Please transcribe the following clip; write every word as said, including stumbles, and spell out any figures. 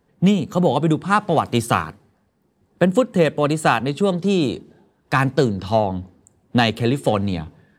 นี่เขาบอกว่าไปดูภาพประวัติศาสตร์เป็นฟุตเทจประวัติศาสตร์ในช่วงที่การตื่นทองในแคลิฟอร์เนีย